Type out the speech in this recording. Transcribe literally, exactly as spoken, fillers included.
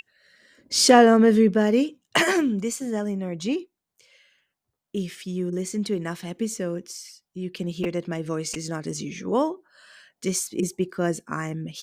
Shalom, everybody. This is Eleanor G. If you listen to enough episodes, you can hear that my voice is not as usual. This is because I'm